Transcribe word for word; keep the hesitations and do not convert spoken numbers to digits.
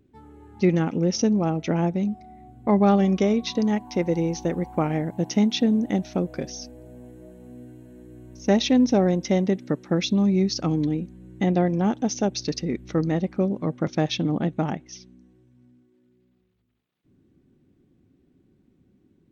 Do not listen while driving or while engaged in activities that require attention and focus. Sessions are intended for personal use only and are not a substitute for medical or professional advice.